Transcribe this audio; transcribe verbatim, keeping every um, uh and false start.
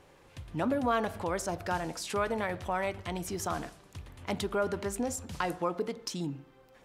Number one, of course, I've got an extraordinary partner, and it's Susanne. And to grow the business, I work with a team.